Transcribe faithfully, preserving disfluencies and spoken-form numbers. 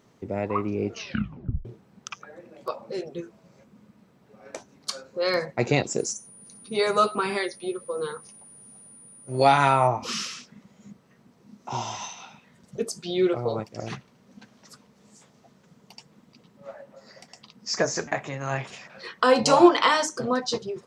Bad A D H. There. I can't, sis. Here, look, my hair is beautiful now. Wow. Oh. It's beautiful. Oh my god. Just gotta sit back in, like. I don't what? ask much of you.